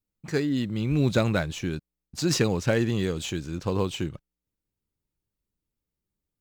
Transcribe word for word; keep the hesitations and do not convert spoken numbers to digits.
可以明目张胆去。之前我猜一定也有去，只是偷偷去嘛。